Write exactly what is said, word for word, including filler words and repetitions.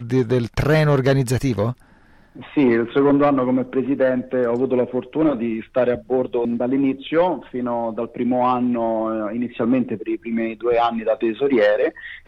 di, del treno organizzativo? Sì, il secondo anno come presidente ho avuto la fortuna di stare a bordo dall'inizio fino dal primo anno, inizialmente per i primi due anni da tesoriere,